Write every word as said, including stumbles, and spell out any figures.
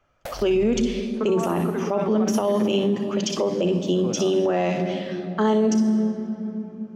include things like problem solving, critical thinking, teamwork, and